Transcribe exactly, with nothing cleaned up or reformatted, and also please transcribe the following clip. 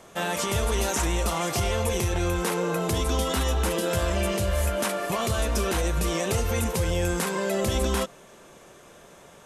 I can't wait, I say, I can't wait, oh. We gon' live for life, one life to live, me living for you.